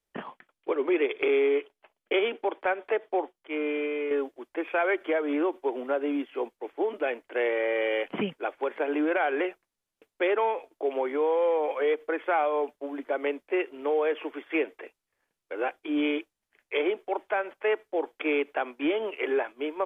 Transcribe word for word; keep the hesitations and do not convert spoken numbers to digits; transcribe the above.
Bueno, mire, eh, es importante porque usted sabe que ha habido pues una división profunda entre sí. las fuerzas liberales, pero como yo he expresado públicamente, no es suficiente, ¿verdad? Y es importante porque también en las mismas